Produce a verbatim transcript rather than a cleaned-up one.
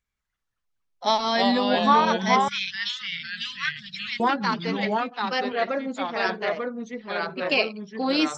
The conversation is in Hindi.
अ, और लोहा लोहा ऐसे लोहा तो मुझे वैसे लोहा ताकत है, लोहा पर ताकत है, रबड़ मुझे पर खराब है। रबड़ मुझे खराब है। ठीक है, कोई